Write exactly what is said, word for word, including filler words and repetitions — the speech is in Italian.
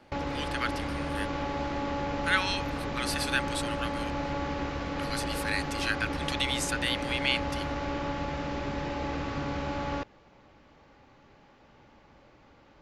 molte parti in comune, però allo stesso tempo sono proprio due cose differenti, cioè dal punto di vista dei movimenti.